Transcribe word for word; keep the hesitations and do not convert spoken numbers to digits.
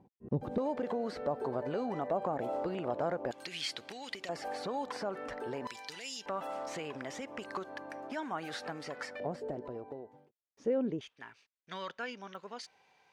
Oktoobrikuus pakuvad lõunapagarid Põlva tarbijad ühistupoodides soodsalt lembitu leiba, seemnesepikut ja maiustamiseks astelpõjukook. See on lihtne. Noor taim on nagu vast...